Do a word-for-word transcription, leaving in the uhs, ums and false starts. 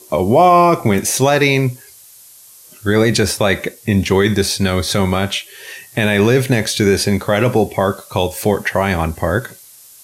a walk, went sledding, really just like enjoyed the snow so much. And I live next to this incredible park called Fort Tryon Park.